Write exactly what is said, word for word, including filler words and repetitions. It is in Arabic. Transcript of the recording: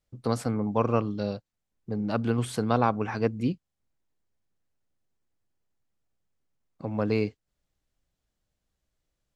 مثلا من بره ال... من قبل نص الملعب والحاجات دي. امال ايه؟